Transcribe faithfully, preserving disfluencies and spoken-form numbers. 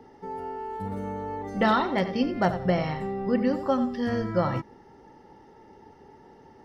Đó là tiếng bập bẹ của đứa con thơ gọi.